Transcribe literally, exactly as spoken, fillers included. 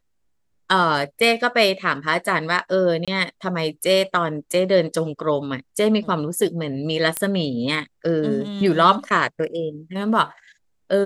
เออเจ้ก็ไปถามพระอาจารย์ว่าเออเนี่ยทำไมเจ้ตอนเจ้เดินจงกรมอ่ะเจ้มีความรู้สึกเหมือนมีรัศมีอ่ะเอออือยู่รอบมขาตัวเองท่านบอกเออ